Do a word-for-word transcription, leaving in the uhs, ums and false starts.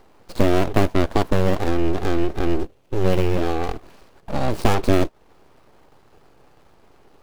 So both my coffee and, and, and really uh, uh, started